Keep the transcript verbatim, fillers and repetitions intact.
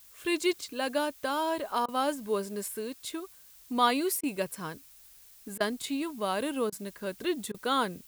فرٛجچ لگاتار آواز بوزنہٕ سۭتۍ چھ مایوٗسی گژھان، زن چھ یہ وارٕ روزنہٕ خٲطرٕ جُکان۔